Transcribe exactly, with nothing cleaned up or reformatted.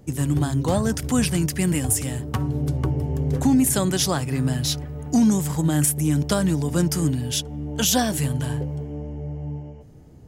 Numa Angola depois da independência. Comissão das Lágrimas, um novo romance de António Lobo Antunes, já à venda.